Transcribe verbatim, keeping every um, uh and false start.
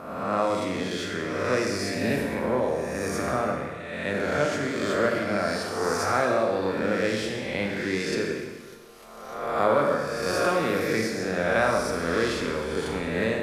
Algae industry plays a significant role in its economy, and the country is recognized for its high level of innovation and creativity. However, Estonia faces an imbalance in the ratio between